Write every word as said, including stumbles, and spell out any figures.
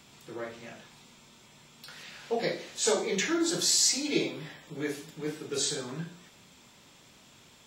the right hand. Okay, so in terms of seating with, with the bassoon,